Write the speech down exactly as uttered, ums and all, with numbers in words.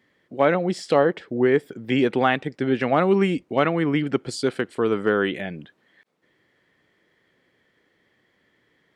Why don't we start with the Atlantic Division? Why don't we leave, why don't we leave the Pacific for the very end?